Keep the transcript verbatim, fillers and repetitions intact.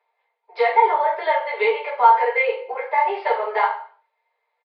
ஜன்னல் ஓரத்துல இருந்து வேடிக்கை பாக்குறதே ஒரு தனி சுகம்தான்.